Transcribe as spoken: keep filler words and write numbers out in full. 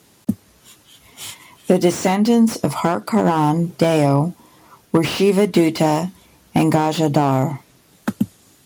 The descendants of Harkaran Deo were Shiva Dutta and Gajadhar.